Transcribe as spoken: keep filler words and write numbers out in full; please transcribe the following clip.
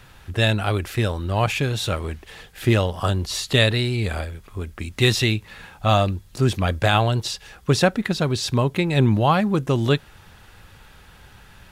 then I would feel nauseous, I would feel unsteady, I would be dizzy, um, lose my balance. Was that because I was smoking? And why would the liquor